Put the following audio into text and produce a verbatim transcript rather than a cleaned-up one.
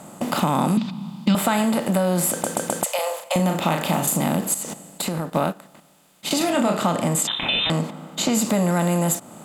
calm. You'll find those in, in the podcast notes to her book. She's written a book called Instinct, and she's been running this